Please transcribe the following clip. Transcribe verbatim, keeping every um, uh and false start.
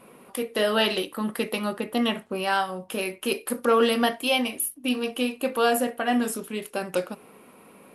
¿Qué te duele? ¿Con qué tengo que tener cuidado? ¿Qué, qué, qué problema tienes? Dime qué, qué puedo hacer para no sufrir tanto.